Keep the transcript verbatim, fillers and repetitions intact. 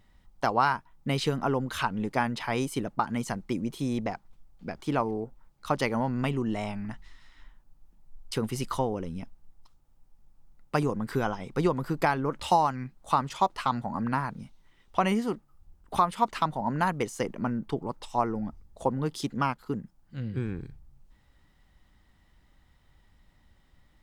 แต่ว่าในเชิงอารมณ์ขันหรือการใช้ศิลปะในสันติวิธีแบบแบบที่เราเข้าใจกันว่ามันไม่รุนแรงนะเชิงฟิสิกอลอะไรเงี้ยประโยชน์มันคืออะไรประโยชน์มันคือการลดทอนความชอบธรรมของอำนาจไงพอในที่สุดความชอบธรรมของอำนาจเบ็ดเสร็จมันถูกลดทอนลงอ่ะคนก็คิดมากขึ้นอืม